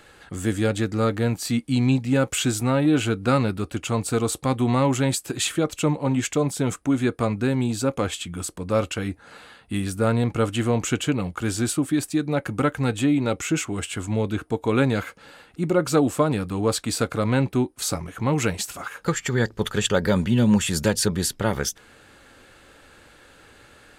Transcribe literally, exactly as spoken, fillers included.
W wywiadzie dla agencji E-Media przyznaje, że dane dotyczące rozpadu małżeństw świadczą o niszczącym wpływie pandemii i zapaści gospodarczej. Jej zdaniem prawdziwą przyczyną kryzysów jest jednak brak nadziei na przyszłość w młodych pokoleniach i brak zaufania do łaski sakramentu w samych małżeństwach. Kościół, jak podkreśla Gambino, musi zdać sobie sprawę z